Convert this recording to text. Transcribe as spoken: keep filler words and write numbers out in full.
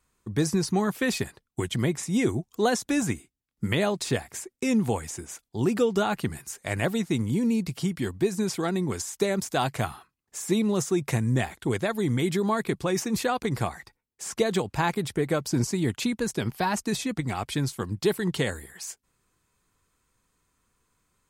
business more efficient, which makes you less busy. Mail checks, invoices, legal documents, and everything you need to keep your business running with Stamps dot com. Seamlessly connect with every major marketplace and shopping cart. Schedule package pickups and see your cheapest and fastest shipping options from different carriers.